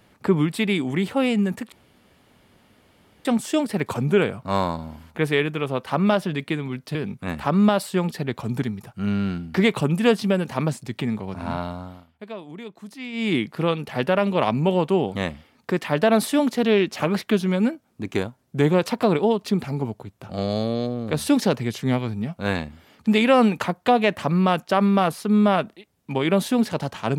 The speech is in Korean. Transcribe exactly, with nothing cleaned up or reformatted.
그 물질이 우리 혀에 있는 특정 수용체를 건드려요. 어. 그래서 예를 들어서 단맛을 느끼는 물질은 네. 단맛 수용체를 건드립니다. 음. 그게 건드려지면 단맛을 느끼는 거거든요. 아. 그러니까 우리가 굳이 그런 달달한 걸 안 먹어도 네. 그 달달한 수용체를 자극시켜주면은 느껴요? 내가 착각을 해. 어, 지금 단 거 먹고 있다. 그러니까 수용체가 되게 중요하거든요. 네. 근데 이런 각각의 단맛, 짠맛, 쓴맛 뭐 이런 수용체가 다 다른